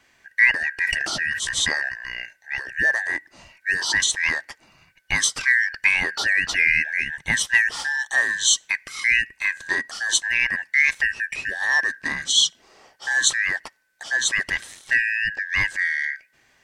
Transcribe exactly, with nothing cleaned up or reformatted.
Has like a fade level.